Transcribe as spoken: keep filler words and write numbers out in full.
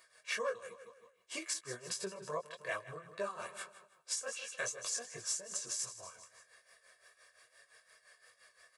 Shortly, he experienced an abrupt downward dive, such as upset his senses somewhat.